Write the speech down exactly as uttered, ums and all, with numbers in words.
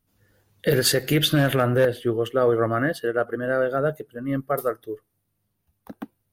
Els equips neerlandès, iugoslau i romanès era la primera vegada que prenien part al Tour.